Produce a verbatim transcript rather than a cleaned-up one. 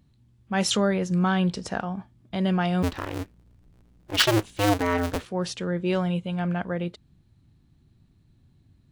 My story is mine to tell, and in my own time. I shouldn't feel bad or be forced to reveal anything I'm not ready to.